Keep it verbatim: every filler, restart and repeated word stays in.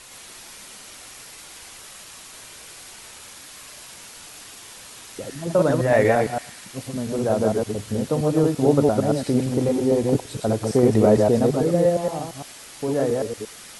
Channel तो बन जाएगा, उसमें कोई ज़्यादा दिक्कत नहीं। तो मुझे वो बताना, स्ट्रीम के लिए मुझे कुछ अलग से डिवाइस लेना पड़ेगा या हो जाएगा?